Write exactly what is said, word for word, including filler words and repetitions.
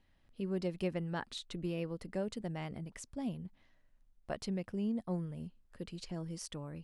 He would have given much to be able to go to the man and explain, but to McLean only could he tell his story.